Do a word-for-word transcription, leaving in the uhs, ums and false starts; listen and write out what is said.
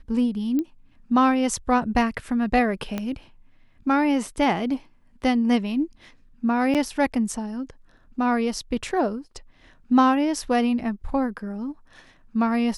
bleeding. Marius brought back from a barricade. Marius dead, then living. Marius reconciled. Marius betrothed. Marius wedding a poor girl. Marius